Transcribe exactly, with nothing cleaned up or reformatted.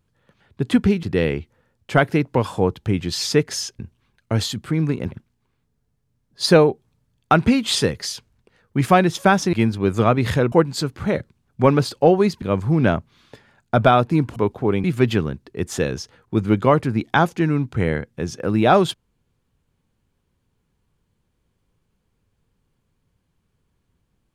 The two-page a day, Tractate Brachot, pages six, are supremely interesting. So, on page six, we find it's fascinating begins with Rabbi Chel, importance of prayer. One must always be Rav Huna about the importance of quoting, be vigilant, it says, with regard to the afternoon prayer as Eliyahu's